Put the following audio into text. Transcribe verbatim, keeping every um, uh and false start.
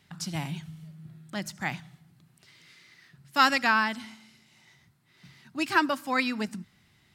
today. Let's pray. Father God, we come before you with